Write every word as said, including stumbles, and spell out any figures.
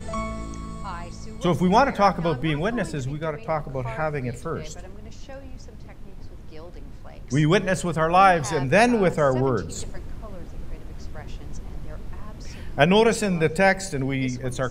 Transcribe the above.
Hi, Sue. So if we want to talk about being witnesses, we got to talk about having it first. But I'm going to show you some techniques with gilding flakes. We witness with our lives and then with our words. And notice in the text, and we it's our